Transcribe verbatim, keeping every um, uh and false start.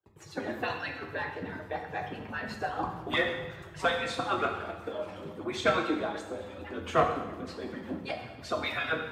Sort of felt like we're back in our backpacking lifestyle. Yeah, so you saw the, the, we showed you guys the, the truck movements they do. Yeah. So we had